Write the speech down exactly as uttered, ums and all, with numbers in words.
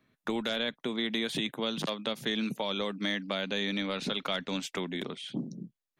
Two direct-to-video sequels of the film followed, made by the Universal Cartoon Studios.